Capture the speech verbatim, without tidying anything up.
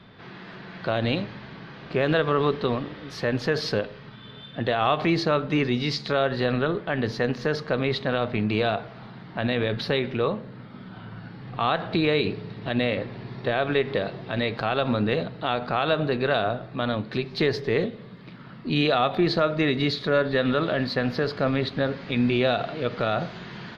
కానీ కేంద్ర ప్రభుత్వం సెన్సెస్ అంటే office of the registrar general and senses commissioner of India అనే వెబ్సైట్లో ఆర్టీఐ అనే ట్యాబ్లెట్ అనే కాలం ఉంది. ఆ కాలం దగ్గర మనం క్లిక్ చేస్తే ఈ office of the registrar general and senses commissioner India యొక్క